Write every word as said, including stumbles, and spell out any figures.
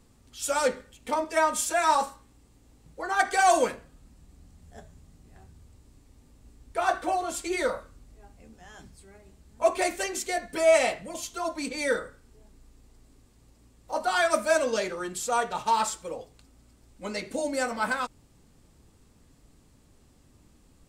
So come down south, we're not going. Yeah. God called us here. Yeah. Amen. That's right. Okay, things get bad. We'll still be here. Yeah. I'll die on a ventilator inside the hospital when they pull me out of my house.